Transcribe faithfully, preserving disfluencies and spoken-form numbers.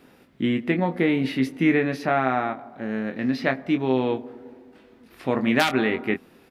Y tengo que insistir en, esa, eh, en ese activo formidable que